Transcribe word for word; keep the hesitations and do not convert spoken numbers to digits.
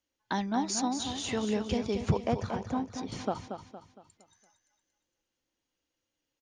Un non-sens sur lequel il faut être attentif.